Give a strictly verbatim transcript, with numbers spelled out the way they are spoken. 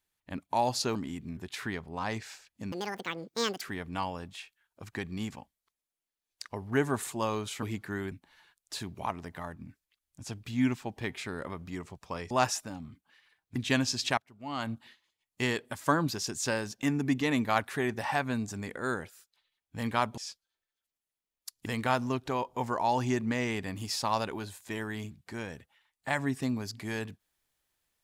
and also from Eden, the tree of life in the middle of the garden, and the tree of knowledge of good and evil. A river flows from where he grew to water the garden. It's a beautiful picture of a beautiful place. Bless them. In Genesis chapter one, it affirms this. It says, in the beginning, God created the heavens and the earth. Then God blessed. Then God looked over all he had made, and he saw that it was very good. Everything was good.